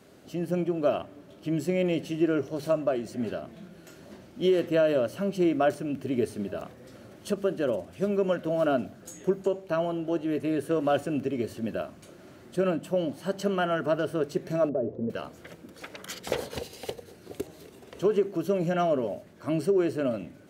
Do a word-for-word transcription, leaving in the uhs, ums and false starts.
진성준과 김승현의 지지를 호소한 바 있습니다. 이에 대하여 상세히 말씀드리겠습니다. 첫 번째로 현금을 동원한 불법 당원 모집에 대해서 말씀드리겠습니다. 저는 총 사천만 원을 받아서 집행한 바 있습니다. 조직 구성 현황으로 강서구에서는